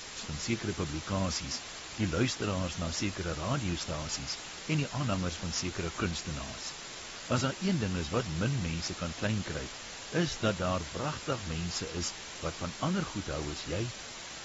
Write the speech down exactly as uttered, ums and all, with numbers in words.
van sekere publikasies, die luisteraars na sekere radiostasies en die aanhangers van sekere kunstenaars. As daar een ding is wat min mense kan klein kry, is dat daar pragtig mense is wat van ander goed hou as jy,